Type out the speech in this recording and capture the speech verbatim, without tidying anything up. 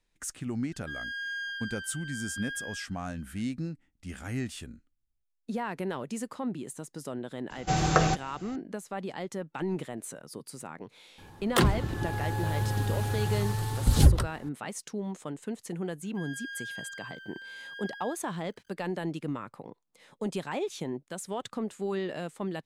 sechs Kilometer lang. Und dazu dieses Netz aus schmalen Wegen, die Railchen. Ja, genau, diese Kombi ist das Besondere in Alpen. Der Graben, das war die alte Banngrenze sozusagen. Innerhalb, da galten halt die Dorfregeln, das ist sogar im Weistum von fünfzehnhundertsiebenundsiebzig festgehalten. Und außerhalb begann dann die Gemarkung. Und die Railchen, das Wort kommt wohl äh, vom Latein.